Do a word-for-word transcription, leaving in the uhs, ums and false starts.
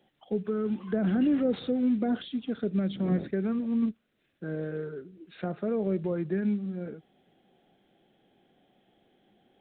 خب در همین راستا اون بخشی که خدمت شما عرض کردم، اون سفر آقای بایدن